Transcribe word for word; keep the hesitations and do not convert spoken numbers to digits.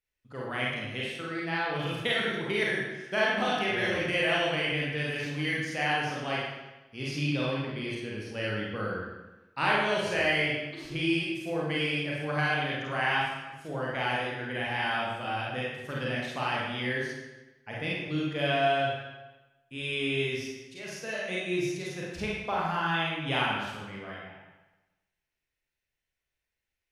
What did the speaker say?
Rank in history now was very weird. That bucket really did elevate him to this weird status of like, is he going to be as good as Larry Bird? I will say he, for me, if we're having a draft for a guy that you're going to have uh, that for the next five years, I think Luka is just a is just a tick behind Giannis for me right now.